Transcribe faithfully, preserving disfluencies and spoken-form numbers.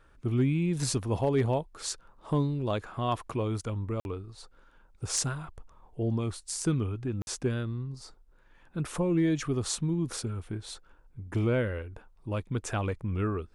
The leaves of the hollyhocks hung like half-closed umbrellas. The sap almost simmered in the stems, and foliage with a smooth surface glared like metallic mirrors.